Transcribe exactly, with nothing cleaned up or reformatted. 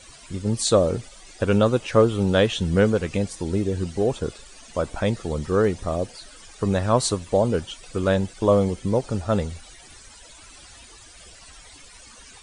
Even so, had another chosen nation murmured against the leader who brought it, by painful and dreary paths, from the house of bondage to the land flowing with milk and honey,